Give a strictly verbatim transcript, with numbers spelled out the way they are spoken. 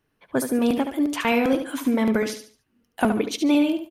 was made up entirely of members originating